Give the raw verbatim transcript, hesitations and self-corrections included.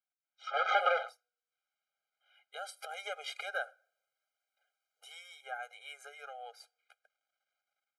يا اسطى هي مش كده، دي يعني ايه زي رواسب.